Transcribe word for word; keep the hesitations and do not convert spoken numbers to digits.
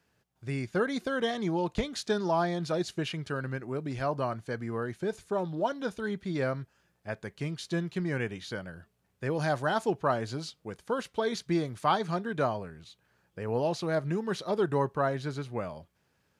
The thirty-third Annual Kingston Lions Ice Fishing Tournament will be held on February fifth from one to three p m at the Kingston Community Center. They will have raffle prizes, with first place being five hundred dollars. They will also have numerous other door prizes as well.